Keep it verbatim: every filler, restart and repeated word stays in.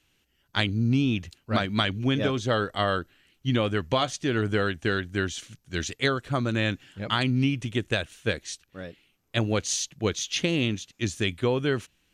I need right. my my windows yep. are are you know they're busted or they're they're there's there's air coming in. Yep. I need to get that fixed. Right. And what's what's changed is they go there